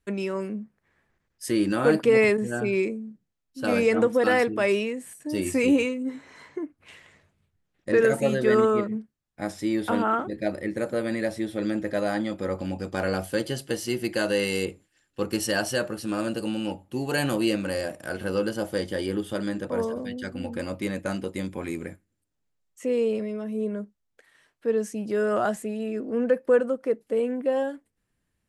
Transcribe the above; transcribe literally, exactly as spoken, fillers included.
unión, Sí, ¿no? Es como que porque ya, sí, sabes, era viviendo más fuera del fácil. país, Sí, sí. sí, Él pero trata sí, de yo, venir así ajá, usualmente cada, él trata de venir así usualmente cada año, pero como que para la fecha específica de, porque se hace aproximadamente como en octubre, noviembre, alrededor de esa fecha, y él usualmente para esa fecha como que oh, no tiene tanto tiempo libre. sí, me imagino, pero si yo así, un recuerdo que tenga.